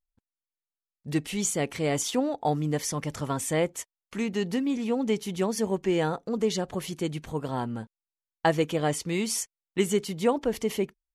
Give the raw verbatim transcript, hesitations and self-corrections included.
Depuis sa création, en mille neuf cent quatre-vingt-sept, plus de deux millions d'étudiants européens ont déjà profité du programme. Avec Erasmus, les étudiants peuvent effectuer